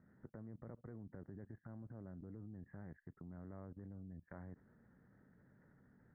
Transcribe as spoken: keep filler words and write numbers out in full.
También para preguntarte, ya que estábamos hablando de los mensajes, que tú me hablabas de los mensajes,